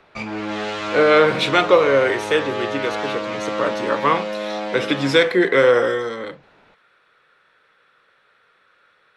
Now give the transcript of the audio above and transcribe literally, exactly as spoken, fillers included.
Euh, je vais encore euh, essayer de redire ce que j'ai commencé par dire avant. Euh, je te disais que euh,